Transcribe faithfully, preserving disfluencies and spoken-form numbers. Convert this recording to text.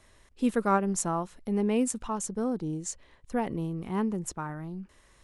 He forgot himself in the maze of possibilities, threatening and inspiring.